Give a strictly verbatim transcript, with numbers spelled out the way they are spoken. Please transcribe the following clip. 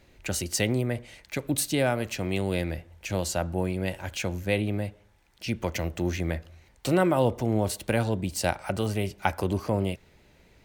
Čo si ceníme, čo uctievame, čo milujeme, čoho sa bojíme a čo veríme, či po čom túžime. To nám malo pomôcť prehlbiť sa a dozrieť ako duchovne,